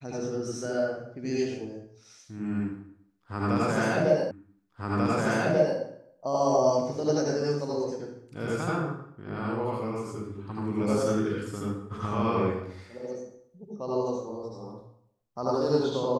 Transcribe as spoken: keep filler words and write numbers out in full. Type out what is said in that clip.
حاسس كبير شوية. مم. هندسة هندسة اه كنت اقول لك ادبي وخلاص كده. آه، سنة يعني هو خلاص الحمد لله سنة الإحسان هاي. خلاص خلاص خلاص خلاص. على خير ان شاء